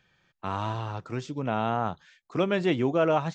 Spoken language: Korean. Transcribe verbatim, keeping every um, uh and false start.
아, 그러시구나. 그러면 이제 요가를 하시